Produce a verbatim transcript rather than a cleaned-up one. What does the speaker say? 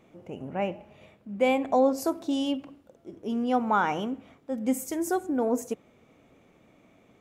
thing, right? Then also keep in your mind the distance of nose tip.